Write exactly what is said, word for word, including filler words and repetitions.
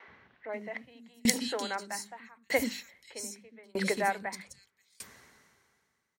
Roeddech chi gyd yn sôn am bethau hapus cyn i chi fynd gyda'r bechgyn.